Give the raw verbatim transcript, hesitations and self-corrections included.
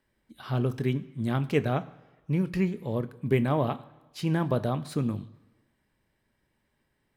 ᱦᱟᱞᱚᱛ ᱨᱮᱧ ᱧᱟᱢᱠᱮᱫᱟ ᱱᱤᱣᱴᱨᱤᱚᱨᱜ ᱵᱮᱱᱟᱣᱟᱜ ᱪᱤᱱᱟᱵᱟᱫᱟᱢ ᱥᱩᱱᱩᱢ᱾